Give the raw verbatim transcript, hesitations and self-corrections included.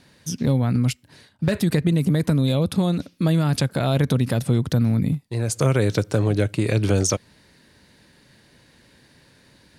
Jó van, most a betűket mindenki megtanulja otthon, majd már csak a retorikát fogjuk tanulni. Én ezt arra értettem, hogy aki advanced